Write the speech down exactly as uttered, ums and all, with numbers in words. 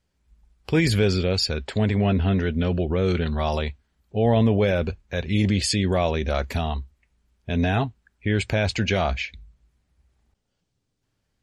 Please visit us at twenty-one hundred Noble Road in Raleigh or on the web at e b c raleigh dot com. And now, here's Pastor Josh.